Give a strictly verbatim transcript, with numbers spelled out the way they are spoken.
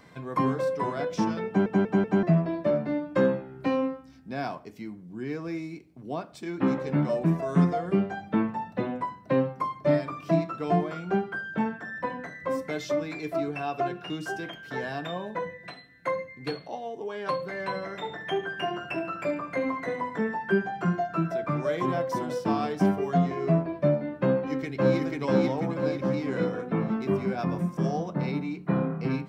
and reverse direction. Now, if you really want to, you can go further and keep going, especially if you have an acoustic piano. You get all the way up there. It's a great exercise for you. You can even go lower than here if you have a full eighty-eight